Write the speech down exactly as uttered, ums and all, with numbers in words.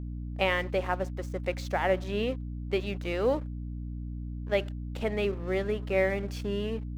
and they have a specific strategy that you do, like, can they really guarantee